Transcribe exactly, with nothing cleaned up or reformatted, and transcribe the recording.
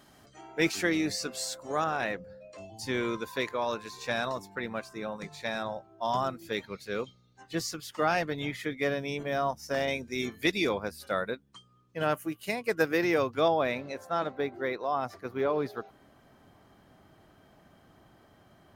Make sure you subscribe to the Fakeologist channel. It's pretty much the only channel on FakeoTube. Just subscribe and you should get an email saying the video has started. You know, if we can't get the video going, it's not a big, great loss because we always record.